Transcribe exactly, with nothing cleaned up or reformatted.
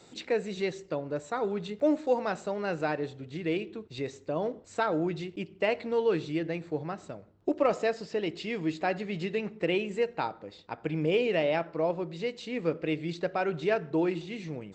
políticas e gestão da saúde, com formação nas áreas do direito, gestão, saúde e tecnologia da informação. O processo seletivo está dividido em três etapas. A primeira é a prova objetiva, prevista para o dia dois de junho.